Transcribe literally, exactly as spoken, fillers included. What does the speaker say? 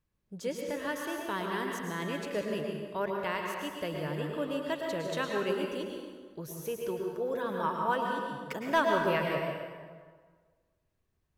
जिस तरह से फाइनेंस मैनेज करने और टैक्स की तैयारी को लेकर चर्चा हो रही थी, उससे तो पूरा माहौल ही गंदा हो गया है।